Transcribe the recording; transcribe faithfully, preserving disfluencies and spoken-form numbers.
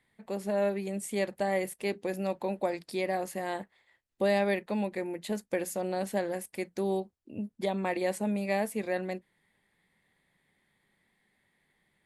cosa bien cierta es que pues no con cualquiera, o sea, puede haber como que muchas personas a las que tú llamarías amigas y realmente